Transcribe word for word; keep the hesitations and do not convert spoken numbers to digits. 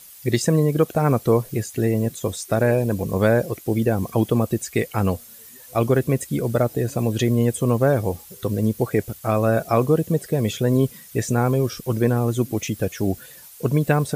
Když se mě někdo ptá na to, jestli je něco staré nebo nové, odpovídám automaticky ano. Algoritmický obrat je samozřejmě něco nového, o tom není pochyb, ale algoritmické myšlení je s námi už od vynálezu počítačů. Odmítám se